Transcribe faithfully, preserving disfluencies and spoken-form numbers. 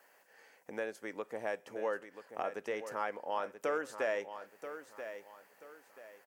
And then as we look ahead toward uh, the daytime on Thursday,